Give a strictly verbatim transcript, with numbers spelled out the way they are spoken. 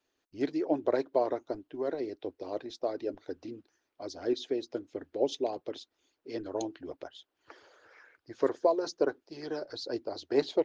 Hierdie onbruikbare kantore het op daardie stadium gedien as huisvesting vir boslapers en rondlopers. Die vervalle strukture is uit asbes